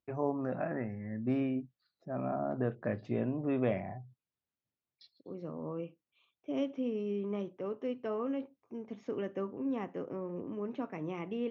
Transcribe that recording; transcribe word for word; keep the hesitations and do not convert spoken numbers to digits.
cái hôm nữa để đi cho nó được cả chuyến vui vẻ. Ôi giời ơi! Thế thì này tớ tôi tớ nói ừm, thật sự là tớ cũng nhà tớ, ờ, cũng muốn cho cả nhà đi